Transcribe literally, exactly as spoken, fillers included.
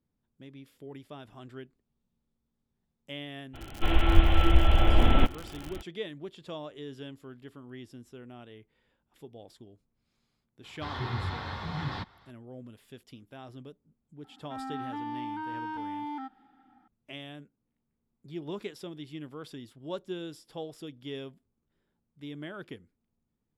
maybe forty-five hundred. And which again, Wichita is in for different reasons. They're not a football school. The Shockers have an enrollment of fifteen thousand, but Wichita State has a name. They have a brand. And you look at some of these universities, what does Tulsa give the American?